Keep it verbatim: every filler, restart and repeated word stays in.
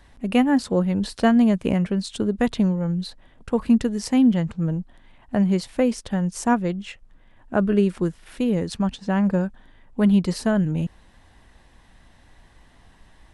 Again I saw him standing at the entrance to the betting rooms, talking to the same gentleman, and his face turned savage, I believe with fear as much as anger, when he discerned me.